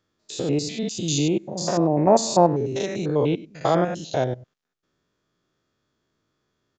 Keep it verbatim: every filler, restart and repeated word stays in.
Soyez mitigé concernant l'ensemble des catégories grammaticales.